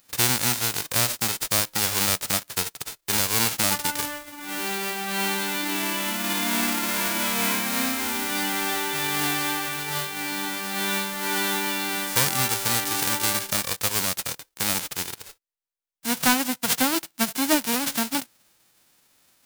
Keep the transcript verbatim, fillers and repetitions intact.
Themen entweder des ersten oder zweiten Jahrhunderts nach Christus in der römischen Antike. Vor ihm befindet sich ein Gegenstand aus der Römerzeit, genannt Striegel. Die Frage sich bestimmt, was dieser Gegenstand mit